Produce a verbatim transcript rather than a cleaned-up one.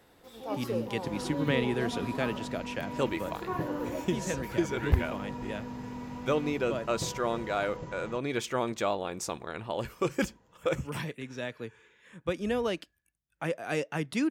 He didn't get to be Superman either, so he kind of just got shafted. He'll be fine. He's Henry Cavill. He's Henry He'll Cavill. Be fine. Yeah. They'll need a, but, a strong guy. Uh, they'll need a strong jawline somewhere in Hollywood. Right. Exactly. But you know, like I, I, I do